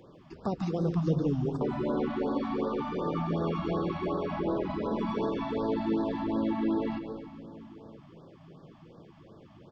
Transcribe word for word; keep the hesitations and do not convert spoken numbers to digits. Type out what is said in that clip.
Папі Івана Павла другого.